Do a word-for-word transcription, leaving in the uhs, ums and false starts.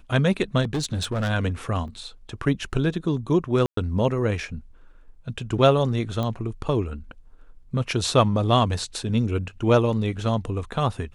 I make it my business when I am in France to preach political goodwill and moderation, and to dwell on the example of Poland, much as some alarmists in England dwell on the example of Carthage.